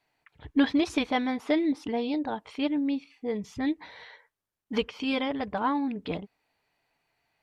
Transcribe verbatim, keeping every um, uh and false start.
Nutni si tama-nsen mmeslayen-d ɣef tirmit-nsen deg tira ladɣa ungal.